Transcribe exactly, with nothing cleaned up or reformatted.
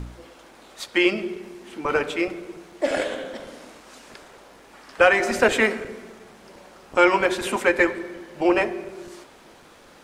spini și mărăcini, dar există și în lume și suflete bune,